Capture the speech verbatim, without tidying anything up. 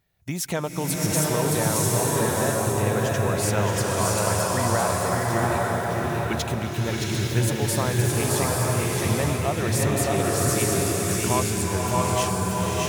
These chemicals can slow down or prevent the damage to our cells caused by free radicals, which can be connected to visible signs of aging and many other associated diseases and causes of inflammation.